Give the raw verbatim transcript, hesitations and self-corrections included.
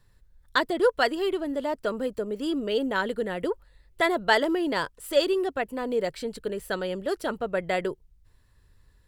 అతడు పదిహేడు వందల తొంభై తొమ్మిది మే నాలుగు నాడు తన బలమైన సేరింగపట్నాన్ని రక్షించుకునే సమయంలో చంపబడ్డాడు.